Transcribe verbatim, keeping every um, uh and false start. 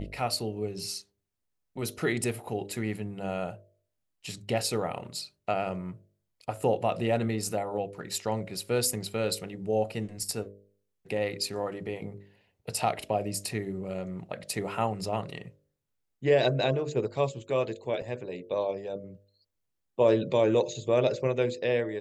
Newcastle was was pretty difficult to even uh, just guess around. Um, I thought that the enemies there are all pretty strong, because first things first, when you walk into the gates, you're already being attacked by these two um, like two hounds, aren't you? Yeah, and, and also the castle's guarded quite heavily by um by by lots as well. That's one of those areas